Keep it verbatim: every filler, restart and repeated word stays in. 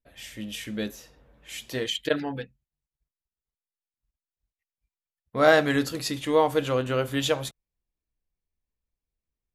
Je suis, je suis bête. Je suis, te- je suis tellement bête. Ouais, mais le truc, c'est que tu vois, en fait, j'aurais dû réfléchir parce